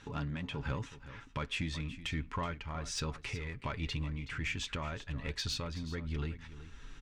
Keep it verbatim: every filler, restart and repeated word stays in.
and mental health by choosing to prioritize self-care by eating a nutritious diet and exercising regularly.